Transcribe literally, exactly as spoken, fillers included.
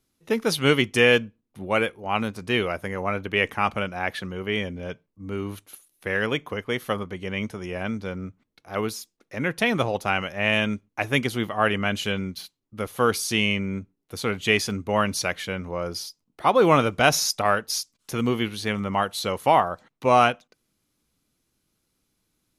I think this movie did what it wanted to do. I think it wanted to be a competent action movie, and it moved fairly quickly from the beginning to the end, and I was entertained the whole time. And I think, as we've already mentioned, the first scene, the sort of Jason Bourne section, was probably one of the best starts to the movies we've seen in the March so far. But